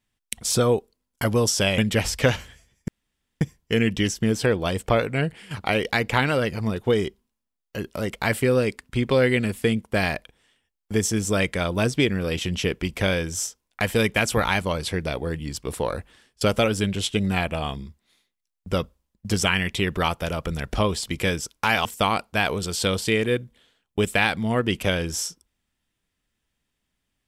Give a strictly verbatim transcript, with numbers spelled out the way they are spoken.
So I will say, when Jessica introduced me as her life partner, I, I kind of like, I'm like, wait, like, I feel like people are going to think that this is like a lesbian relationship, because I feel like that's where I've always heard that word used before. So I thought it was interesting that um, the designer tier brought that up in their post, because I thought that was associated with that more, because